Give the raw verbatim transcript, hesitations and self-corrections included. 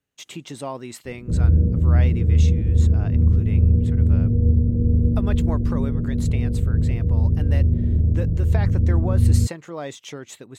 which teaches all these things on a variety of issues, uh, including sort of a a much more pro-immigrant stance, for example, and that the the fact that there was this centralized church that was